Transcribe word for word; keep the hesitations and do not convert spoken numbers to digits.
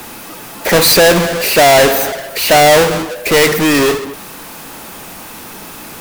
Prosser, llaeth, llaw, ceg ddu.